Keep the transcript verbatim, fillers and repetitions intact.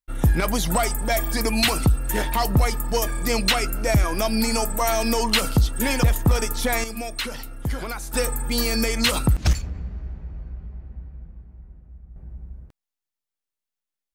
Now it's right back to the money. I wipe up, then wipe down. I'm Nino Brown, no luggage. Nino, that flooded chain won't cut it. When I step in, they look.